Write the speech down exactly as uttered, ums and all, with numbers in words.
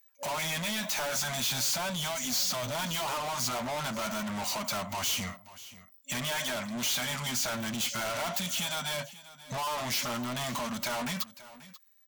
آینه طرز نشستن یا ایستادن یا همان زبان بدن مخاطب باشیم. یعنی اگر مشتری روی صندلیش به عقب تکیه داده، ما هم هوشمندانه این کار رو تقلید